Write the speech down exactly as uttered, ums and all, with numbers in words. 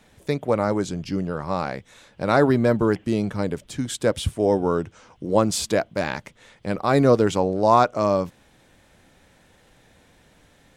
I think when I was in junior high, and I remember it being kind of two steps forward, one step back. And I know there's a lot of